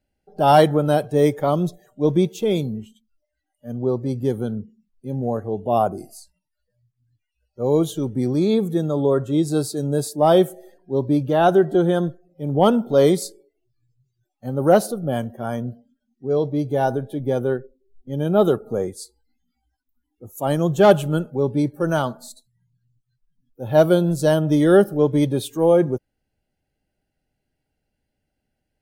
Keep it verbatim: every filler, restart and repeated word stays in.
died when that day comes, will be changed and will be given immortal bodies. Those who believed in the Lord Jesus in this life will be gathered to Him in one place, and the rest of mankind will be gathered together in another place. The final judgment will be pronounced. The heavens and the earth will be destroyed with